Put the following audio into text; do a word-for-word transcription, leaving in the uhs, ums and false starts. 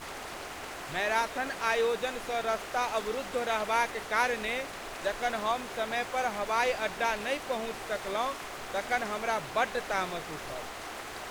Marathon आयोजनसँ रस्ता अवरुद्ध रहबाक कारणेँ जखन हम समय पर हवाइ अड्डा नहि पहुँचि सकलहुँ तखन हमरा बड्ड तामस उठल।